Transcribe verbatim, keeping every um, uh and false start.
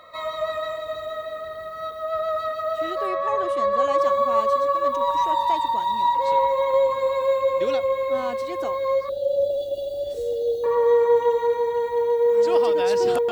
其实对于 Power 的选择来讲的话，其实根本就不需要再去管你了。是，留了。啊，直接走。这好难受。